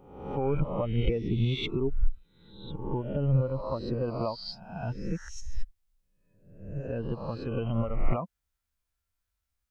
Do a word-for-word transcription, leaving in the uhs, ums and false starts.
four Hornets in each group. So total number of possible blocks are six. That's the possible number of blocks.